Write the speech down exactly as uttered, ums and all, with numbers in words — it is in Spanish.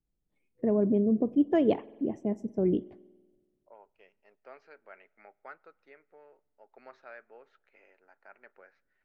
Revolviendo un poquito y ya, ya se hace solito. Ok, entonces, bueno, ¿y como cuánto tiempo o cómo sabes vos que la carne pues